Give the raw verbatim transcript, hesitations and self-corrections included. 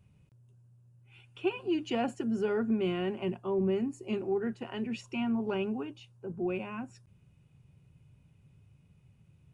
Can't you just observe men and omens in order to understand the language? The boy asked.